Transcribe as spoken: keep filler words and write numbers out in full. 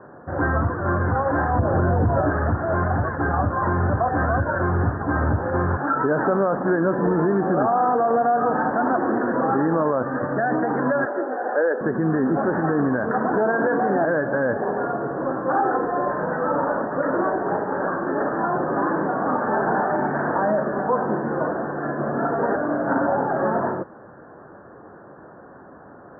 İyi akşamlar Aslı Bey. Nasılsınız? İyi misiniz? Sağ ol. Allah razı olsun. Sen nasılsın? İyiyim Allah. Sen çekimde misin? Evet çekimdeyim. İş başındayım yine. Görevdesin yani. Evet evet.